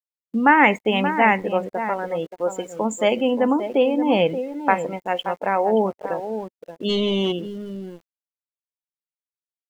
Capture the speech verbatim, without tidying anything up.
Mas tem amizade, igual você tá falando aí, que vocês conseguem ainda manter, né, Eri? Passa mensagem uma pra outra. E